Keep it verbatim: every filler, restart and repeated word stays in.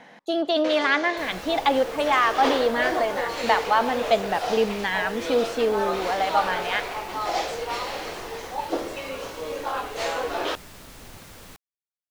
จริงๆมีร้านอาหารที่อยุธยาก็ดีมากเลยนะแบบว่ามันเป็นแบบริมน้ำชิลๆอะไรประมาณเนี้ย